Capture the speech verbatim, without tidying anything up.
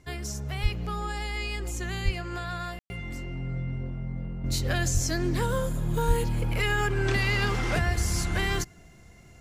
Make my way into your mind, just to know what you knew.